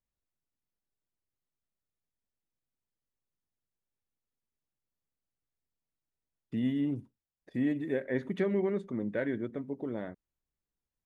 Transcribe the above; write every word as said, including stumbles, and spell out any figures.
Sí, sí, he escuchado muy buenos comentarios. Yo tampoco la,